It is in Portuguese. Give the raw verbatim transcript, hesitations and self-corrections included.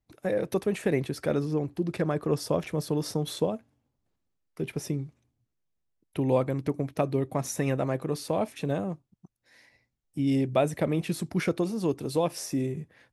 É totalmente diferente. Os caras usam tudo que é Microsoft, uma solução só. Então, tipo assim, tu loga no teu computador com a senha da Microsoft, né? E basicamente isso puxa todas as outras. Office,